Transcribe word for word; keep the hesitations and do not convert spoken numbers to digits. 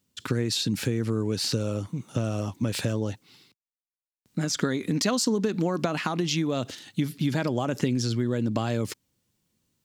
grace and favor with uh, uh, my family. That's great. And tell us a little bit more about how did you, uh, you've, you've had a lot of things as we read in the bio